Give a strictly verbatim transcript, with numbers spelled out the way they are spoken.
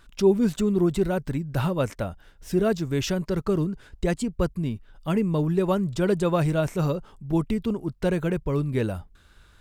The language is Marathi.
चोवीस जून रोजी रात्री दहा वाजता सिराज वेषांतर करून त्याची पत्नी आणि मौल्यवान जडजवाहिरासह बोटीतून उत्तरेकडे पळून गेला.